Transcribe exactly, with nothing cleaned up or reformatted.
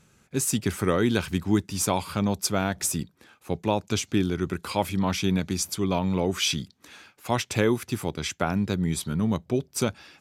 Es sei erfreulich, wie gute Sachen noch zu Weg sind. Von Plattenspieler über Kaffeemaschinen bis zu Langlaufski. Fast die Hälfte der Spenden müssen wir nur putzen,